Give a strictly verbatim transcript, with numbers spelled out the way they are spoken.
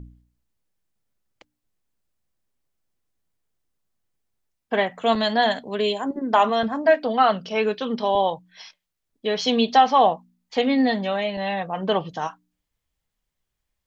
그래, 그러면은 우리 한, 남은 한 달 동안 계획을 좀 더 열심히 짜서 재밌는 여행을 만들어 보자.